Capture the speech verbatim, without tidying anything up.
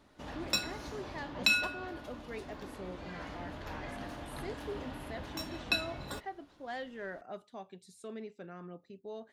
We actually have a ton of great episodes in our archives. Since the inception of the show, I've had the pleasure of talking to so many phenomenal people